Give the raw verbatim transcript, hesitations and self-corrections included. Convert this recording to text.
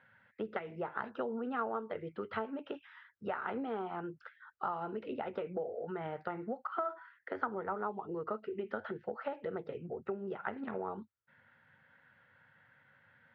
đi chạy giải chung với nhau hông? Tại vì tui thấy mấy cái giải mà, ờ, mấy cái giải chạy bộ mà toàn quốc á, cái xong rồi lâu lâu mọi người có, kiểu, đi tới thành phố khác để mà chạy bộ chung giải với nhau hông?